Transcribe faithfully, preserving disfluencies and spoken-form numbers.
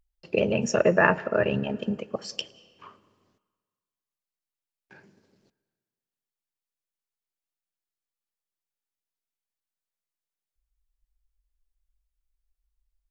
utbildning så överför ingenting till Koski.